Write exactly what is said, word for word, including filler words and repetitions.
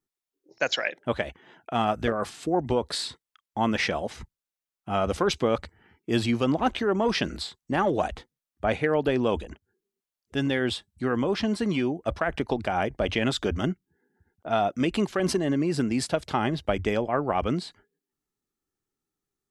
That's right. Okay. Uh, there are four books on the shelf. Uh, the first book is You've Unlocked Your Emotions. Now What? By Harold A. Logan. Then there's Your Emotions and You, A Practical Guide by Janice Goodman. Uh, Making Friends and Enemies in These Tough Times by Dale R. Robbins.